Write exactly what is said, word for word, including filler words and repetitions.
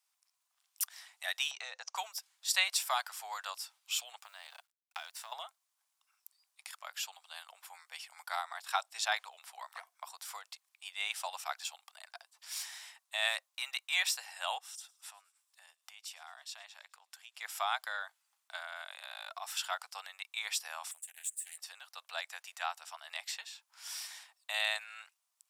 Ja, die, uh, het komt steeds vaker voor dat zonnepanelen uitvallen. Ik gebruik zonnepanelen en omvormer een beetje door elkaar, maar het, gaat, het is eigenlijk de omvormer. Ja. Maar goed, voor het idee vallen vaak de zonnepanelen uit. Uh, in de eerste helft van uh, dit jaar zijn ze eigenlijk al drie keer vaker uh, afgeschakeld dan in de eerste helft van tweeduizend tweeëntwintig. Dat blijkt uit die data van Enexis. En